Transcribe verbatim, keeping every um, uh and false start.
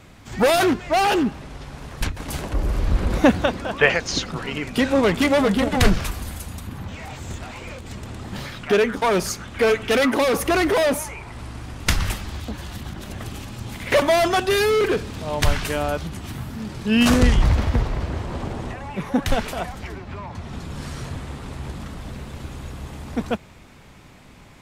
Run! Run! That scream. Keep moving, keep moving, keep moving! Get in close! Get, get in close! Get in close! Come on, my dude! Oh my god.